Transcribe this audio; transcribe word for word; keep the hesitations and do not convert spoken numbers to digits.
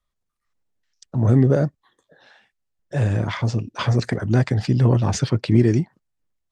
المهم بقى، آه حصل حصل كان قبلها كان في اللي هو العاصفة الكبيرة دي.